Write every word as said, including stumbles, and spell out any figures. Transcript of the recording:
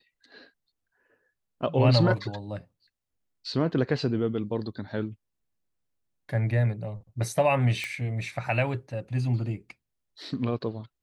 أه، وانا وسمعت برضو والله. سمعت لا كاسا دي بابل برضو كان حلو. كان جامد اه، بس طبعا مش مش في حلاوة بريزون بريك. لا طبعا.